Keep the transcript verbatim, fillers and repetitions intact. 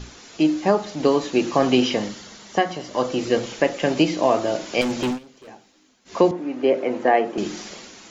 It helps those with conditions such as autism spectrum disorder and dementia cope with their anxieties.